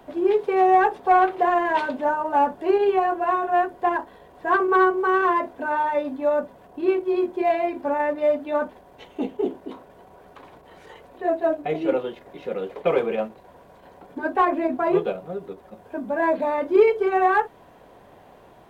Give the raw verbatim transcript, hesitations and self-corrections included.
Естественно, золотые ворота, сама мать пройдет и детей проведет. А еще разочек, еще разочек. Второй вариант. Ну так же и поют. Ну да, ну да. Проходите раз.